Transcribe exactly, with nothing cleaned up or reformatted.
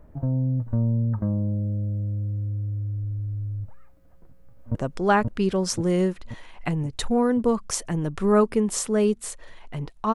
The black beetles lived, and the torn books, and the broken slates, and